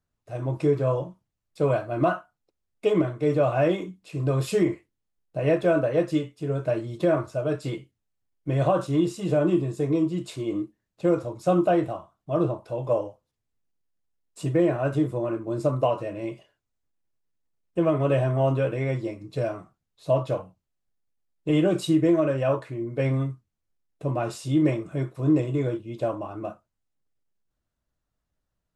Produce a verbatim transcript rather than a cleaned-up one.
題目叫做做人為乜？經文記載喺傳道書第一章第一節至到第二章十一節。未開始思想呢段聖經之前，只要同心低頭，我都同禱告。慈悲人嘅天父，我哋滿心多謝你，因為我哋係按照你嘅形象所做，你亦都賜俾我哋有權柄同埋使命去管理呢個宇宙萬物。